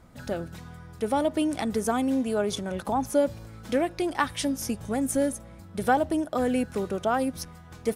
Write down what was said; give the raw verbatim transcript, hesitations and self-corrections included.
developing and designing the original concept, directing action sequences, developing early prototypes,